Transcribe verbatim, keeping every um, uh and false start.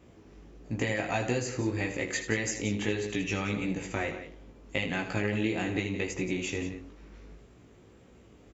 There are others who have expressed interest to join in the fight and are currently under investigation.